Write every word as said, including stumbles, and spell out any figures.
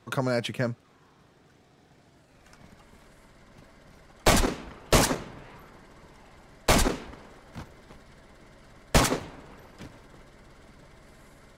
We're coming at you, Kim.